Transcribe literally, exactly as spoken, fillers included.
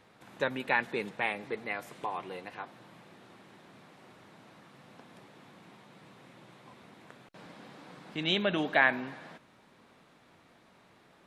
จะมีการเปลี่ยนแปลงเป็นแนวสปอร์ตเลยนะครับทีนี้มาดูกัน